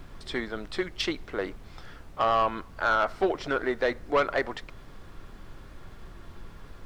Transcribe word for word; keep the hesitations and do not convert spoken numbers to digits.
to them too cheaply. Um, uh, fortunately, they weren't able to